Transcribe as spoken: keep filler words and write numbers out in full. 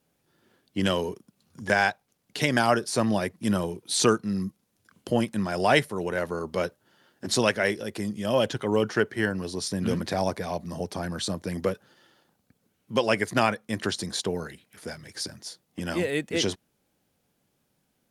you know, that came out at some like, you know, certain point in my life or whatever. But, and so like, I, like, you know, I took a road trip here and was listening to mm-hmm. a Metallica album the whole time or something, but, but like, it's not an interesting story, if that makes sense. You know, yeah, it, it's it, just,